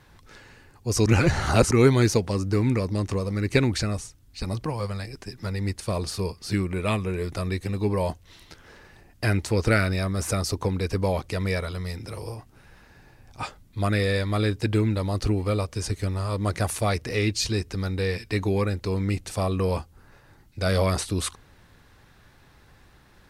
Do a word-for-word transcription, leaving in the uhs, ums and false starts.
Och så alltså då är man ju så pass dum då att man tror att men det kan nog kännas, kännas bra över en längre tid. Men i mitt fall så, så gjorde det aldrig det, utan det kunde gå bra en, två träningar, men sen så kom det tillbaka mer eller mindre. Och, ja, man, är, man är lite dum där, man tror väl att det ska kunna, att man kan fight age lite, men det, det går inte. Och i mitt fall då, där jag har en stor sk-